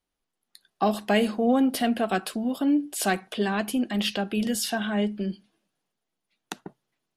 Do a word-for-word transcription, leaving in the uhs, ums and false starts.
Auch bei hohen Temperaturen zeigt Platin ein stabiles Verhalten.